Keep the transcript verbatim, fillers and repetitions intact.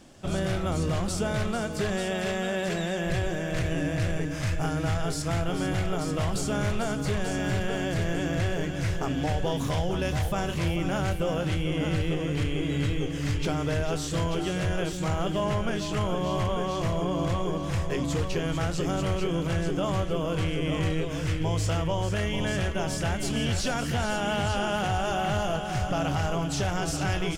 من الله سنتين أنا أصغر من الله سنتين اما با خالق فرقی نداری کعبه از تو گرفت مقامش رو ای تو که مظهر رو مداد داری ما سوا بین دستت میچرخد بر هر آنچه هست علی